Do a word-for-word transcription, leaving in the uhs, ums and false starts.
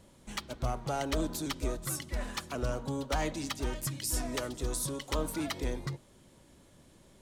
My papa no to get, and I go buy the jet. You see, I'm just so confident.